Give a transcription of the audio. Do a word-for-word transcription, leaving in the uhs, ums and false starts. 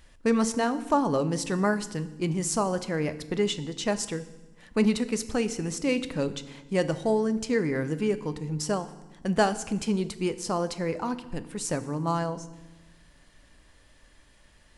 We must now follow Mister Marston in his solitary expedition to Chester. When he took his place in the stagecoach, he had the whole interior of the vehicle to himself, and thus continued to be its solitary occupant for several miles.